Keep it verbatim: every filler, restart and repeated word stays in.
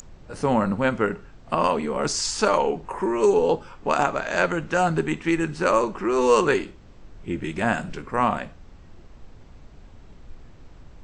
Thorne whimpered. "Oh, you are so cruel! What have I ever done to be treated so cruelly?" He began to cry.